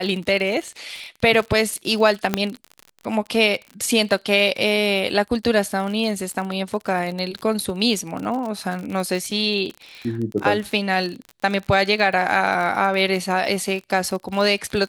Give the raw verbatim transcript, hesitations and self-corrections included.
interés, pero pues igual también como que siento que eh, la cultura estadounidense está muy enfocada en el consumismo, ¿no? O sea, no sé si Sí, sí, al total. final también pueda llegar a, a- a ver esa, ese caso como de explotación